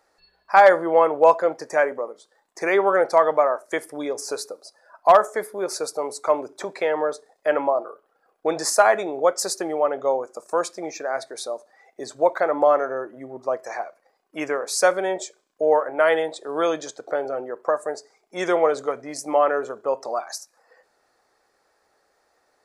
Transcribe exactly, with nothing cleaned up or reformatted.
Hi everyone, welcome to Taddy Brothers. Today we're going to talk about our fifth wheel systems. Our fifth wheel systems come with two cameras and a monitor. When deciding what system you want to go with, the first thing you should ask yourself is what kind of monitor you would like to have. Either a seven inch or a nine inch, it really just depends on your preference. Either one is good. These monitors are built to last.